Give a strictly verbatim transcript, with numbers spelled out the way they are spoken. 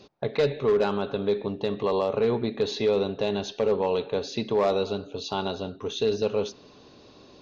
Aquest programa també contempla la reubicació d'antenes parabòliques situades en façanes en procés de restauració.